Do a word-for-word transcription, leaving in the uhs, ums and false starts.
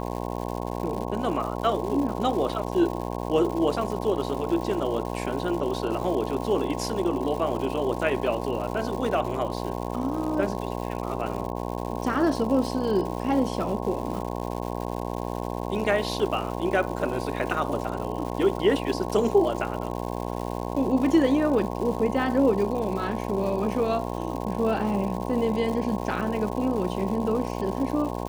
嗯，真的吗？那我那我上次我我上次做的时候就溅得我全身都是，然后我就做了一次那个卤肉饭，我就说我再也不要做了，但是味道很好吃，哦，但是就是太麻烦了。炸的时候是开的小火吗？应该是吧，应该不可能是开大火炸的，我有也许是中火炸的。我我不记得，因为我我回家之后我就跟我妈说，我说我说哎，在那边就是炸那个崩得我全身都是。她说